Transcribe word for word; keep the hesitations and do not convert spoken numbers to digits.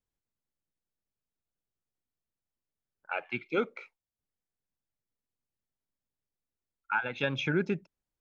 على التيك توك. علشان شروط